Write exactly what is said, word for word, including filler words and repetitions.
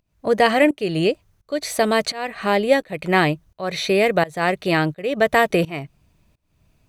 उदाहरण के लिए, कुछ समाचार हालिया घटनाएँ और शेयर बाजार के आंकड़े बताते हैं।